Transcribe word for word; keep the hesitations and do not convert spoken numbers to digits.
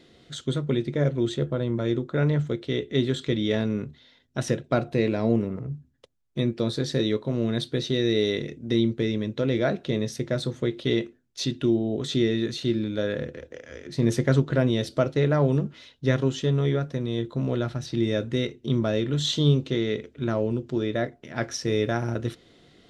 excusa política de Rusia para invadir Ucrania fue que ellos querían hacer parte de la ONU, ¿no? Entonces se dio como una especie de, de impedimento legal, que en este caso fue que si tú, si, ellos- si, la- eh, si en este caso Ucrania es parte de la ONU, ya Rusia no iba a tener como la facilidad de invadirlo sin que la ONU pudiera acceder a defenderlo.